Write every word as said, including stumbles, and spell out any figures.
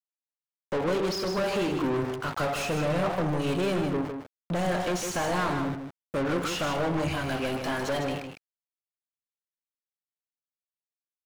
obwegyese obw'ahaiguru akabushomera omu irembo Dar es Salaam orikushangwa omu ihanga rya Tanzania.